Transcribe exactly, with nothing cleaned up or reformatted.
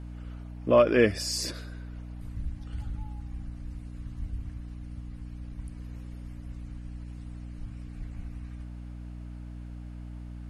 like this.